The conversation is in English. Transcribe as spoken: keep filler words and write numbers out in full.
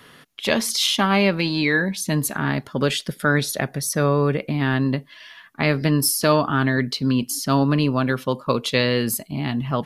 just shy of a year since I published the first episode, and I have been so honored to meet so many wonderful coaches and help